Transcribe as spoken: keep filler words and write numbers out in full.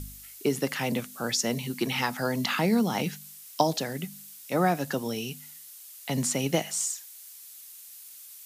is the kind of person who can have her entire life altered irrevocably and say this: